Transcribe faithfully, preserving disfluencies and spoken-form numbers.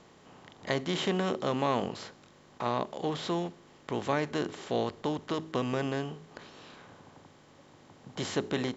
Additional amounts are also provided for total permanent disability